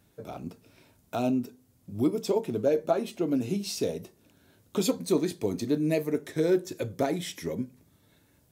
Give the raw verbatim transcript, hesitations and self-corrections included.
band, and we were talking about bass drum, and he said, because up until this point it had never occurred to a bass drum